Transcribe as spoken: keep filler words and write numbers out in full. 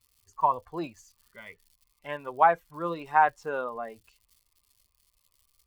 Just call the police. Right. And the wife really had to, like,